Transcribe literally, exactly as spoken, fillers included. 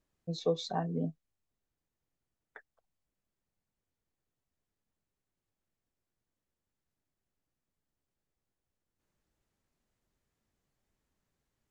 ve sosyalliği.